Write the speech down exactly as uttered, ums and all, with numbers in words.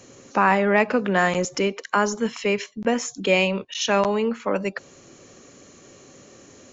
Pi recognized it as the fifth best game showing for the company.